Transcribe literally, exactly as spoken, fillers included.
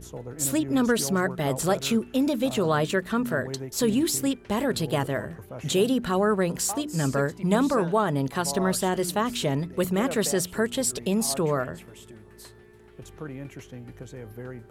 Sleep Number smart beds let you individualize your comfort, so you sleep better together. J D Power ranks Sleep Number number one in customer satisfaction with mattresses purchased in-store. It's pretty interesting because they have very